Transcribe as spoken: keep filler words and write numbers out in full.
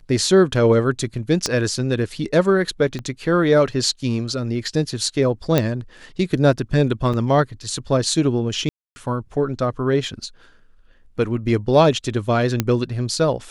They served, however, to convince Edison that if he ever expected to carry out his schemes on the extensive scale planned, he could not depend upon the market to supply suitable machinery for important operations, but would be obliged to devise and build it himself.